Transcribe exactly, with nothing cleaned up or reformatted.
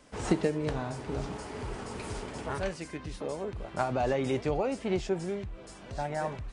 C'est un miracle. Ça, c'est que tu sois heureux, quoi. Ah bah là, il est heureux et puis il est chevelu. Ça regarde.